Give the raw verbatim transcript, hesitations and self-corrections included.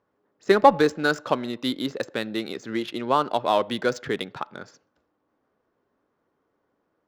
Singapore business community is expanding its reach in one of our biggest trading partners.